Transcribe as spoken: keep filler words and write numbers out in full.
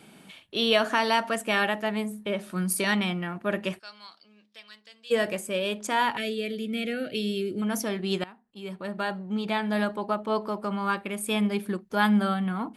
Y ojalá pues que ahora también eh, funcione, ¿no? Porque es como, mm, tengo entendido que se echa ahí el dinero y uno se olvida y después va mirándolo poco a poco cómo va creciendo y fluctuando, ¿no?